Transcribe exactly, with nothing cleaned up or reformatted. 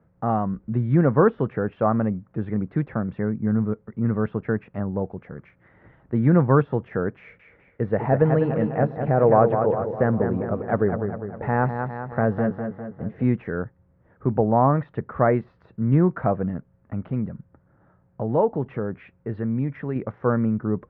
um, the universal church, so I'm gonna there's going to be two terms here, uni- universal church and local church. The universal church is a heavenly and eschatological assembly of everyone, past, present, and future, who belongs to Christ's new covenant and kingdom. A local church is a mutually affirming group